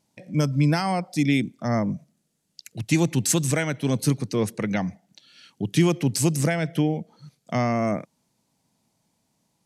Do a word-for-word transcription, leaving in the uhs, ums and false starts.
надминават или а, отиват отвъд времето на църквата в Пергам. Отиват отвъд времето а,